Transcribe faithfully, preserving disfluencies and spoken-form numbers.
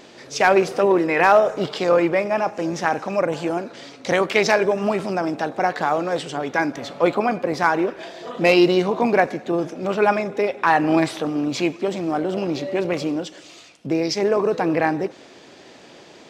se ha visto vulnerado y que hoy vengan a pensar como región, creo que es algo muy fundamental para cada uno de sus habitantes. Hoy como empresario me dirijo con gratitud no solamente a nuestro municipio, sino a los municipios vecinos de ese logro tan grande.